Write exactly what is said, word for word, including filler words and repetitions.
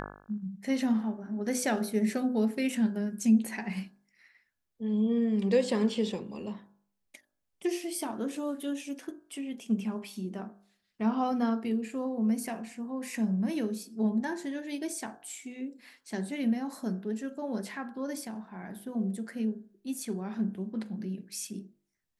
嗯，非常好玩。我的小学生活非常的精彩。嗯，你都想起什么了？就是小的时候就是特就是挺调皮的。然后呢，比如说我们小时候什么游戏，我们当时就是一个小区，小区里面有很多就是跟我差不多的小孩儿，所以我们就可以一起玩很多不同的游戏。